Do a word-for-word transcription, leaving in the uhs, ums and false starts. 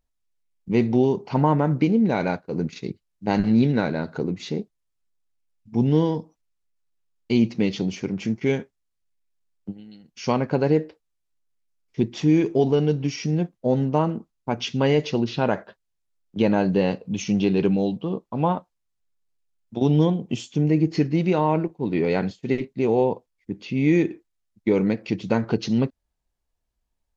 Ve bu tamamen benimle alakalı bir şey. Benliğimle alakalı bir şey. Bunu eğitmeye çalışıyorum. Çünkü hmm, şu ana kadar hep kötü olanı düşünüp ondan kaçmaya çalışarak genelde düşüncelerim oldu. Ama bunun üstümde getirdiği bir ağırlık oluyor. Yani sürekli o kötüyü görmek, kötüden kaçınmak